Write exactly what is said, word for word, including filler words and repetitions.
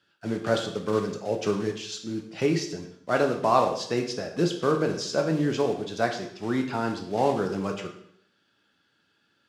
I'm impressed with the bourbon's ultra-rich, smooth taste, and right on the bottle it states that this bourbon is seven years old, which is actually three times longer than what's